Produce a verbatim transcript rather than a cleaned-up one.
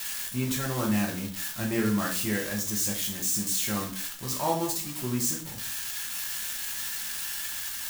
The internal anatomy, I may remark here, as dissection has since shown, was almost equally simple.